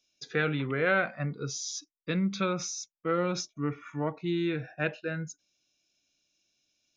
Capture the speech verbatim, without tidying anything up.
is fairly rare and is interspersed with rocky headlands.